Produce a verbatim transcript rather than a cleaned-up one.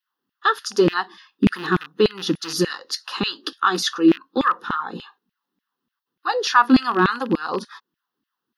After dinner, you can have a binge of dessert, cake, ice cream, or a pie. When travelling around the world,